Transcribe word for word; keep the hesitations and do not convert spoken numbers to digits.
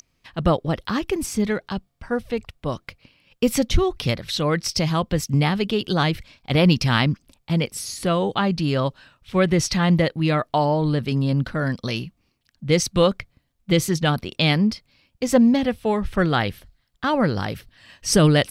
about what I consider a perfect book. It's a toolkit of sorts to help us navigate life at any time, and it's so ideal for this time that we are all living in currently. This book, This Is Not the End, is a metaphor for life, our life. So let's